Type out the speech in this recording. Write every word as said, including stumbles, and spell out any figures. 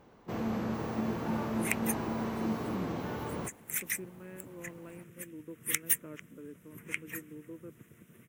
तो फिर मैं ऑनलाइन में लूडो खेलना स्टार्ट कर देता हूँ। तो मुझे लूडो पे